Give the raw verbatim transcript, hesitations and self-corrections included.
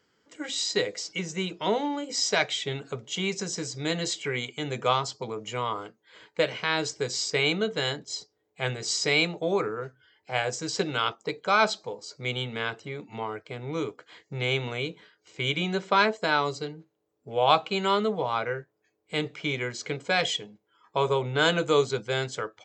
Chapter six is the only section of Jesus' ministry in the Gospel of John that has the same events and the same order as the Synoptic Gospels, meaning Matthew, Mark, and Luke, namely feeding the five thousand, walking on the water, and Peter's confession, although none of those events are